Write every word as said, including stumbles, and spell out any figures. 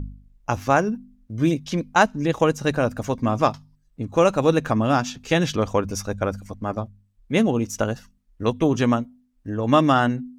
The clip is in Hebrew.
אבל בלי, כמעט בלי יכולת לשחק על התקפות מעבר. עם כל הכבוד לקמרה, שכן יש לו יכולת לשחק על התקפות מעבר, מי אמור להצטרף? לא תורג'מן, לא ממן,